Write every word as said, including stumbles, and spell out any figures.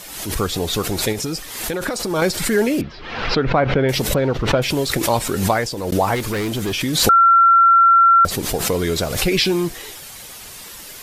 and personal circumstances and are customized for your needs. Certified financial planner professionals can offer advice on a wide range of issues, investment portfolios allocation,